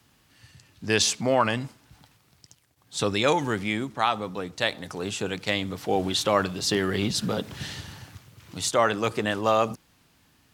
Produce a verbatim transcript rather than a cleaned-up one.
this morning. So the overview probably technically should have came before we started the series, but we started looking at love.